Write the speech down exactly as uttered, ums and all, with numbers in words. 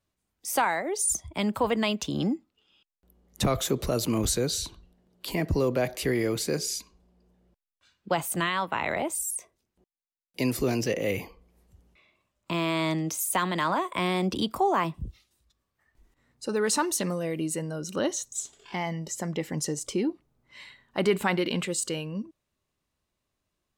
SARS and COVID nineteen, toxoplasmosis, campylobacteriosis, West Nile virus, influenza A, and Salmonella and E. coli. So there were some similarities in those lists and some differences too. I did find it interesting